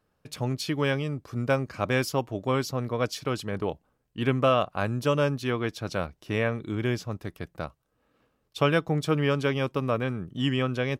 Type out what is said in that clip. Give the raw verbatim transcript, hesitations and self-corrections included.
정치 고향인 분당 갑에서 보궐선거가 치러짐에도 이른바 안전한 지역을 찾아 계양 을을 선택했다. 전략공천위원장이었던 나는 이 위원장의